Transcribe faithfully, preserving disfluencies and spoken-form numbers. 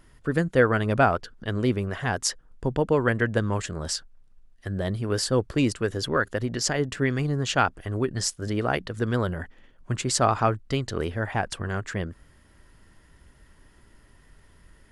prevent their running about and leaving the hats, Popopo rendered them motionless. And then he was so pleased with his work that he decided to remain in the shop and witness the delight of the milliner when she saw how daintily her hats were now trimmed.